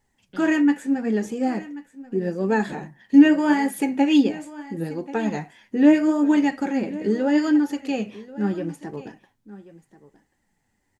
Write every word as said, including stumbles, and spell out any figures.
Corre a máxima velocidad, luego baja, luego a sentadillas, luego para, luego vuelve a correr, luego no sé qué. No, yo me estaba ahogando.